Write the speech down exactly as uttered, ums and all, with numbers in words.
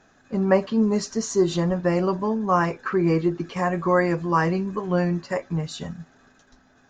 In making this decision, available light created the category of lighting balloon technician.